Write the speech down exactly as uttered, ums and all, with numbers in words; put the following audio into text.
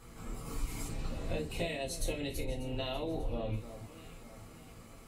Okay, it's terminating in now. Um,